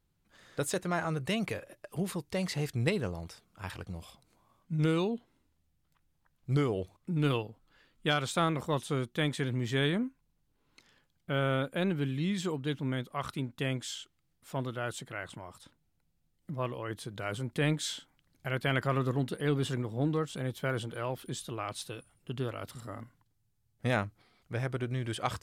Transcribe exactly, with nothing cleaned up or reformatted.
Dat zette mij aan het denken. Hoeveel tanks heeft Nederland eigenlijk nog? Nul. Nul? Nul. Ja, er staan nog wat uh, tanks in het museum. Uh, en we leasen op dit moment achttien tanks van de Duitse krijgsmacht. We hadden ooit duizend tanks. En uiteindelijk hadden we er rond de eeuwwisseling nog honderd. En in tweeduizend elf is de laatste de deur uitgegaan. Ja, we hebben er nu dus achttien.